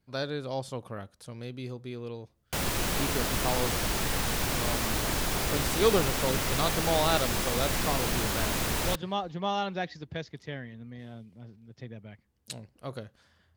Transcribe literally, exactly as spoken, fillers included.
That is also correct. So maybe he'll be a little weaker if he follows um, Prince Fielder's approach, but not Jamal Adams, so that's probably a bad. Well, Jamal, Jamal Adams actually is a pescatarian. Let me uh, take that back. Oh, okay.